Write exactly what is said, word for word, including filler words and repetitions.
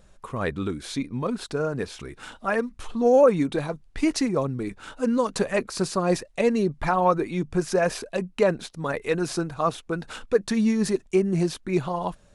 cried Lucy most earnestly. "I implore you to have pity on me, and not to exercise any power that you possess against my innocent husband, but to use it in his behalf.